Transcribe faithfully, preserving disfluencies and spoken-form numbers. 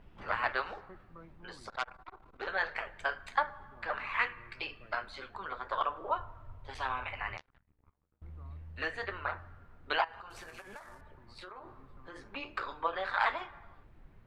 واحد مو للصقر بملكة تطب كم حقي بامسلكم لغة تقربوها تسامع معنا لذا دما بلعكم سنفنا سرو هزبي قبل يخالي